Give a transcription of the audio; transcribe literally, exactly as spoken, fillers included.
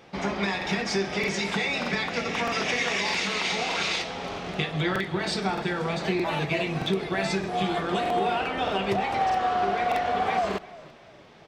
From Matt Kenseth, Casey Kane back to the front of the field, lost her forward. Getting very aggressive out there, Rusty. Are they getting too aggressive too early? Well, I don't know. I mean, they can